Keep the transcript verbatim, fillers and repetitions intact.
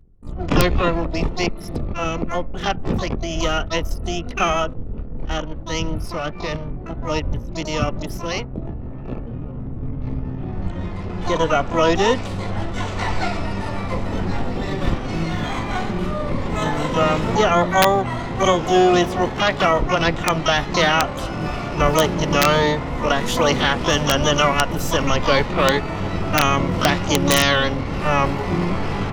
Server will be fixed. Um, I'll have to take the uh, S D card out of the thing so I can upload this video, obviously. Get it uploaded. And um, yeah, I'll, I'll, what I'll do is we'll pack up when I come back out, and I'll let you know what actually happened, and then I'll have to send my GoPro um, back in there and um,